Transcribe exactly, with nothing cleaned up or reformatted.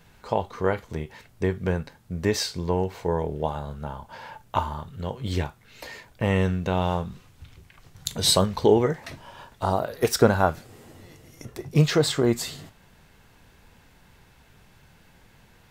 call correctly, they've been this low for a while now. Um, no, yeah, and um, Sun Clover, uh, it's gonna have the interest rates